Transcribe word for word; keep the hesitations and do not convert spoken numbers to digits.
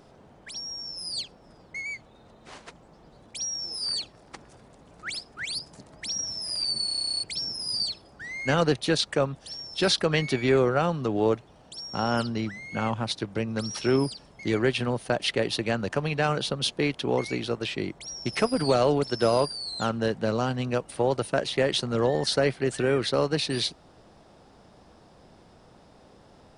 Now they've just come, just come into view around the wood, and he now has to bring them through the original fetch gates again. They're coming down at some speed towards these other sheep. He covered well with the dog, and they're, they're lining up for the fetch gates, and they're all safely through. So this is